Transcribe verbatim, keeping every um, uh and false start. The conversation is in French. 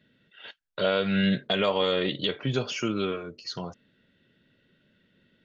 Euh, alors, euh, il y a plusieurs choses euh, qui sont